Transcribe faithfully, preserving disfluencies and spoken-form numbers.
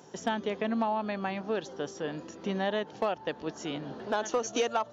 Santi, e că numai oameni mai în vârstă sunt, tineret foarte puțin. N-ați fost ieri la